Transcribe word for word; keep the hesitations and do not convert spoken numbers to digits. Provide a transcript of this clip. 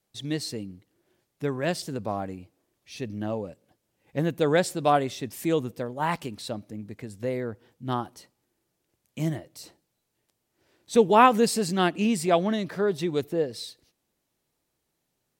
is missing, the rest of the body should know it. And that the rest of the body should feel that they're lacking something because they're not in it. So while this is not easy, I want to encourage you with this.